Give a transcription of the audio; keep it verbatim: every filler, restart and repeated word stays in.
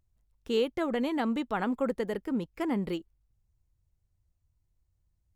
கேட்ட உடனே நம்பி பணம் கொடுத்ததற்கு மிக்க நன்றி.